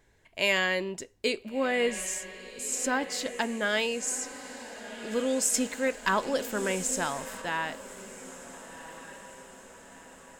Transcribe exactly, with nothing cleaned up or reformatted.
And it was such a nice little secret outlet for myself that